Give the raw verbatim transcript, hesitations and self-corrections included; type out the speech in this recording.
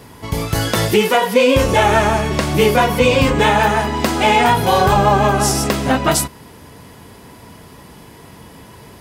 Viva a vida, viva a vida, é a voz da pastora.